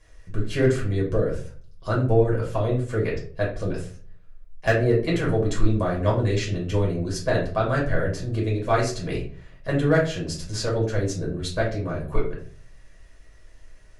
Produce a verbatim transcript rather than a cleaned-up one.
He procured for me a berth on board a fine frigate at Plymouth, and the interval between my nomination and joining was spent by my parents in giving advice to me and directions to the several tradesmen respecting my equipment.